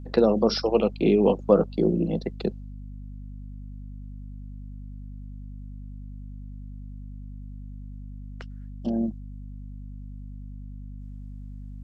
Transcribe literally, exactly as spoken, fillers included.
كده اخبار شغلك ايه واخبارك ايه ودنيتك كده؟ مم.